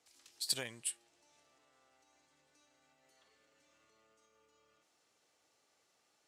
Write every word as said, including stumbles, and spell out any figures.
Strange.